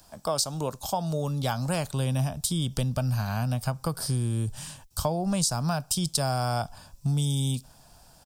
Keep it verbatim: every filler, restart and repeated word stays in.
ก็สำรวจข้อมูลอย่างแรกเลยนะฮะที่เป็นปัญหานะครับก็คือเขาไม่สามารถที่จะมี